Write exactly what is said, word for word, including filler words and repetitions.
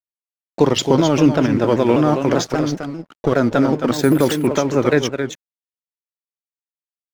Correspon a l'Ajuntament de Badalona el restant quaranta-nou per cent dels totals de drets